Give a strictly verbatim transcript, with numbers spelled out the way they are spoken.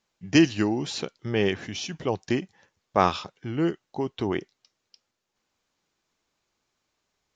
d'Hélios mais fut supplanté par Leucothoé.